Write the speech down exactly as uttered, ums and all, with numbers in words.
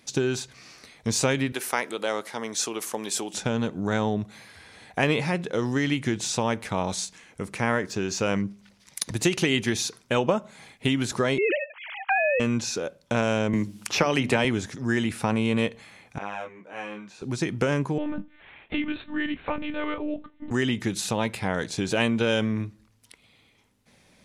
and so did the fact that they were coming sort of from this alternate realm. And it had a really good side cast of characters, um, particularly Idris Elba. He was great. And um, Charlie Day was really funny in it. Um, and was it Burn Gorman? He was really funny. They were all really good side characters. And um,